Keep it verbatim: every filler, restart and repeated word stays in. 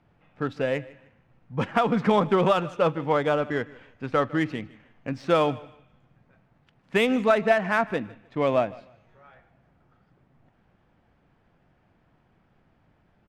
per se, but I was going through a lot of stuff before I got up here to start preaching. And so, things like that happen to our lives.